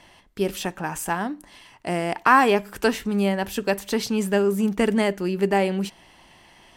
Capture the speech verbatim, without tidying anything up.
pierwsza klasa. A jak ktoś mnie na przykład wcześniej zdał z internetu i wydaje mu się,